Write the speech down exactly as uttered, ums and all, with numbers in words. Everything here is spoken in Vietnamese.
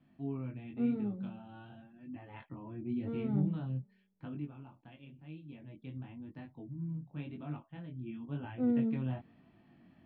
Mua rồi nè, đi được Ừ. ờ, Đà Lạt rồi, bây giờ thì em muốn Ừ. ờ, thử đi Bảo Lộc, tại em thấy dạo này trên mạng người ta cũng khoe đi Bảo Lộc khá là nhiều, với lại người ta kêu Ừ. là